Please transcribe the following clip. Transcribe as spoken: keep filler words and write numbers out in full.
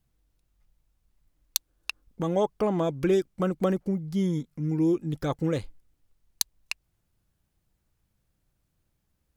Kpangokla ma blek kpani-kpani kung gi ngulo nika kung le.